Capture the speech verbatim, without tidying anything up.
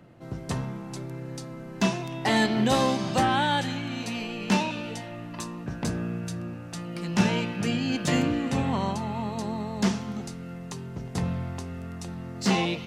And nobody can make me do wrong. Take